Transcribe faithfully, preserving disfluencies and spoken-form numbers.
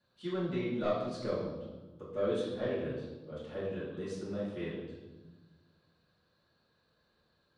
Few indeed loved its government, but those who hated it most hated it less than they feared it.